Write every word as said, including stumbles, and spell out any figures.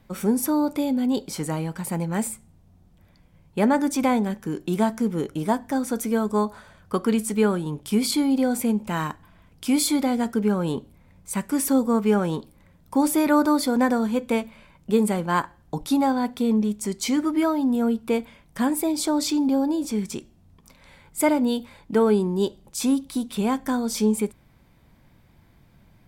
紛争をテーマに取材を重ねます。山口大学医学部医学科を卒業後、国立病院九州医療センター、九州大学病院、佐久総合病院、厚生労働省などを経て、現在は沖縄県立中部病院において感染症診療に従事。さらに同院に地域ケア科を新設。